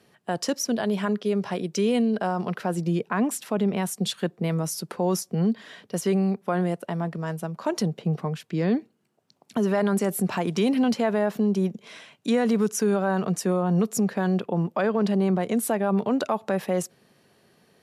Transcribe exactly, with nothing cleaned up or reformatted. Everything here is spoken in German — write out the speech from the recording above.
äh, Tipps mit an die Hand geben, ein paar Ideen ähm, und quasi die Angst vor dem ersten Schritt nehmen, was zu posten. Deswegen wollen wir jetzt einmal gemeinsam Content-Ping-Pong spielen. Also wir werden uns jetzt ein paar Ideen hin und her werfen, die ihr, liebe Zuhörerinnen und Zuhörer, nutzen könnt, um eure Unternehmen bei Instagram und auch bei Facebook